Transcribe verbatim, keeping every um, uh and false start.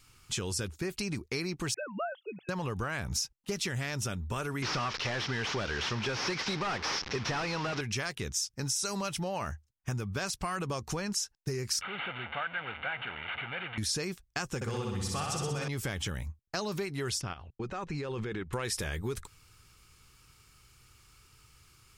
at fifty to eighty percent similar brands. Get your hands on buttery soft cashmere sweaters from just sixty bucks, Italian leather jackets, and so much more. And the best part about Quince, they exclusively partner with factories committed to safe, ethical, and responsible manufacturing. Elevate your style without the elevated price tag with